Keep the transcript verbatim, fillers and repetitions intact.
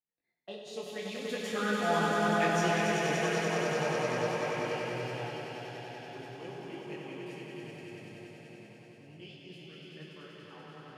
So for you to turn on